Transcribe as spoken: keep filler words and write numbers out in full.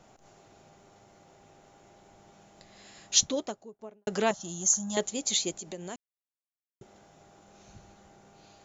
Что такое порнография? Если не ответишь, я тебя нахер.